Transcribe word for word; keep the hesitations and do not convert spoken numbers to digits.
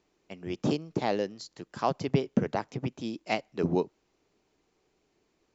and retain talents to cultivate productivity at the work.